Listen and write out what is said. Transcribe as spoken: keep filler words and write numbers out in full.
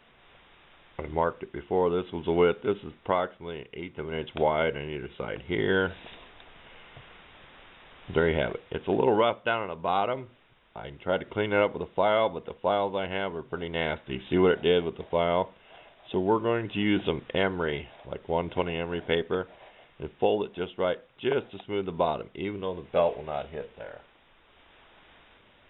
I marked it before. This was the width. This is approximately an eighth of an inch wide on either side here. There you have it. It's a little rough down on the bottom. I can try to clean it up with a file, but the files I have are pretty nasty. See what it did with the file? So we're going to use some emery, like one twenty emery paper, and fold it just right, just to smooth the bottom, even though the belt will not hit there.